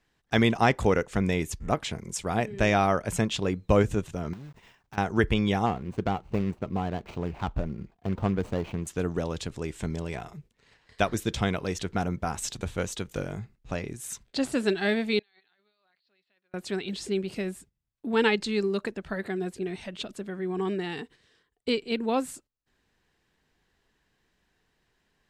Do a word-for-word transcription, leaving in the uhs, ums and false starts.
I mean, I caught it from these productions, right? Mm. They are essentially both of them uh, ripping yarns about things that might actually happen and conversations that are relatively familiar. That was the tone, at least, of Madame Bast, the first of the plays. Just as an overview note, I will actually say that that's really interesting because when I do look at the program, there's, you know, headshots of everyone on there. It, it was